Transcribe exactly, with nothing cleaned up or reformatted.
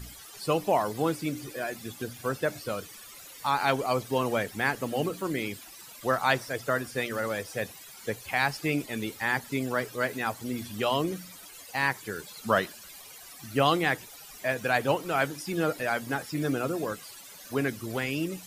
so far, we've only seen uh, just this first episode. I, I, I was blown away. Matt, the moment for me where I, I started saying it right away, I said the casting and the acting right right now from these young actors, right? Young actors uh, that I don't know. I haven't seen. Uh, I've not seen them in other works. When Egwene